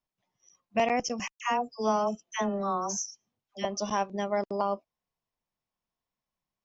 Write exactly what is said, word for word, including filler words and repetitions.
Better to have loved and lost than to have never loved